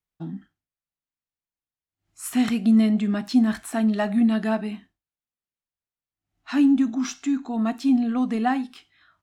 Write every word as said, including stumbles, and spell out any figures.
Zer eginen du matin hartzain laguna gabe? Hain du gustuko matin lo delaik,